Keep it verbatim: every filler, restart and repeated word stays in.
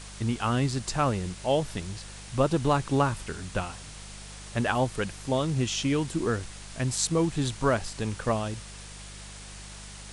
In the eyes Italian all things but a black laughter died. And Alfred flung his shield to earth, and smote his breast, and cried,